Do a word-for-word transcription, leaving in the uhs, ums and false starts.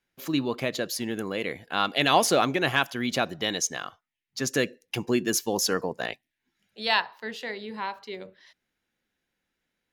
hopefully we'll catch up sooner than later. Um, and also, I'm going to have to reach out to Dennis now just to complete this full circle thing. Yeah, for sure. You have to.